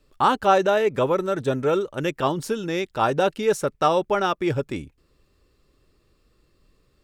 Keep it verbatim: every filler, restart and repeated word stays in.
આ કાયદાએ governor general અને કાઉન્સિલને કાયદાકીય સત્તાઓ પણ આપી હતી.